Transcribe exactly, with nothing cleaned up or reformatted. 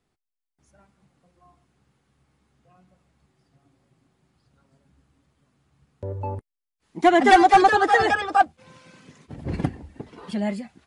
السلام ورحمة الله. انتبه انتبه مطب مطب انتبه. ايش الهرجة؟